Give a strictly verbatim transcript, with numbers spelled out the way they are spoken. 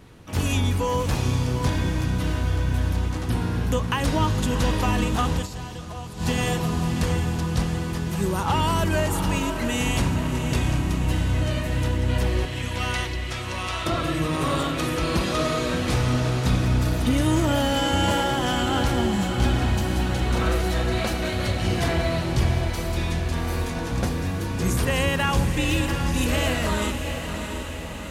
Evil. Though I walk through the valley of the shadow of death, you are always with me. You are, you are, you are. You said I would be here.